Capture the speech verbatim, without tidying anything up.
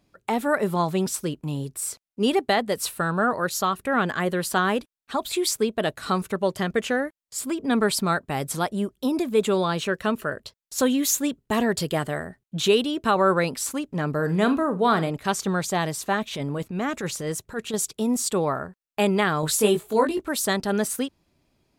Ever-evolving sleep needs. Need a bed that's firmer or softer on either side? Helps you sleep at a comfortable temperature? Sleep Number smart beds let you individualize your comfort, so you sleep better together. J D Power ranks Sleep Number number one in customer satisfaction with mattresses purchased in-store. And now, save forty percent on the Sleep